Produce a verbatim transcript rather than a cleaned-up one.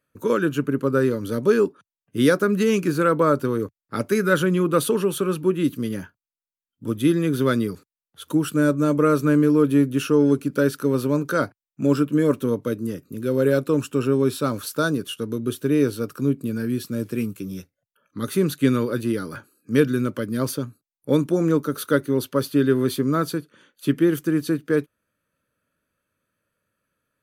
В колледже преподаем, забыл? И я там деньги зарабатываю, а ты даже не удосужился разбудить меня». Будильник звонил. Скучная однообразная мелодия дешевого китайского звонка может мертвого поднять, не говоря о том, что живой сам встанет, чтобы быстрее заткнуть ненавистное треньканье. Максим скинул одеяло, медленно поднялся. Он помнил, как скакивал с постели в восемнадцать, теперь в тридцать пять.